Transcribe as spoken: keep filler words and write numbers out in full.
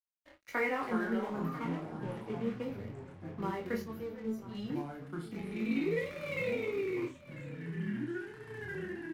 Try it out and let me know in the comment what is your favorite. My personal favorite is E. My personal favorite.